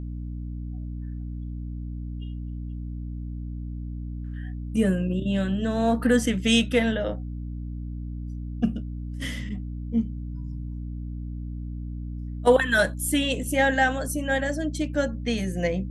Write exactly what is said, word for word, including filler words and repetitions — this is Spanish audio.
Dios mío, no, crucifíquenlo. O bueno, sí, si hablamos, si no eras un chico Disney,